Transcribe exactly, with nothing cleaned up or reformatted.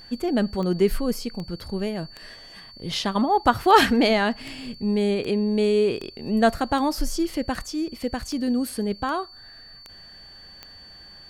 même pour nos défauts aussi qu'on peut trouver euh, charmants parfois, mais, euh, mais, mais notre apparence aussi fait partie, fait partie de nous. Ce n'est pas...